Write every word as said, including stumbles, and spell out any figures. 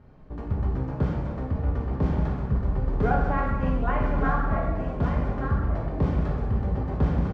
Broadcasting live from Alfred.